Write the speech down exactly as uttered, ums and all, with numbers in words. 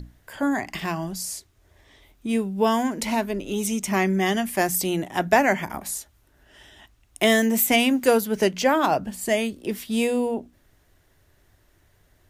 current house, you won't have an easy time manifesting a better house. And the same goes with a job. Say if you